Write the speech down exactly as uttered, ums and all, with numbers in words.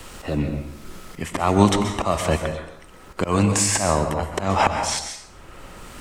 him, If thou wilt be perfect, go and sell that thou hast,